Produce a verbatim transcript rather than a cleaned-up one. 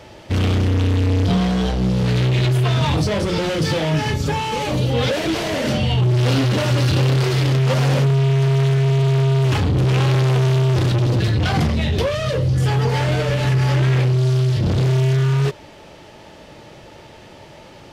This was a Noel song.